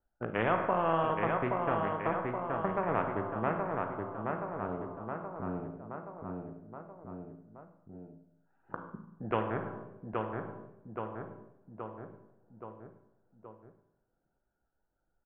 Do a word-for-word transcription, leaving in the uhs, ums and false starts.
에어팟 에어팟 있지 않을까? 상상은 아니겠지만 상상은 아니겠지만 상상은 아니겠지만 상상은 아니겠지만 상상은 아니겠지만 너는 너는 너는 너는 너는 너는